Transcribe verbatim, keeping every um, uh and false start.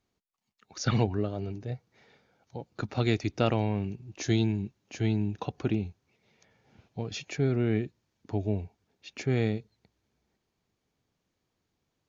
옥상으로 올라갔는데 어, 급하게 뒤따라온 주인 주인 커플이 어, 시초를 보고 시초에